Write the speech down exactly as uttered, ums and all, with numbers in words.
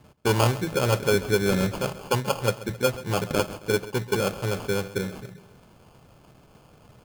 Romàntic a la tradició libanesa, són passats cicles marcats trets culturals en la seva essència.